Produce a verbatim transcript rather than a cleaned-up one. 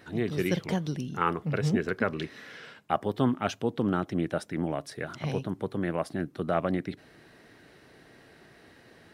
Hneď rýchlo. Zrkadlí. Áno, presne uh-huh. zrkadlí. A potom, až potom na tým je tá stimulácia. Hej. A potom, potom je vlastne to dávanie tých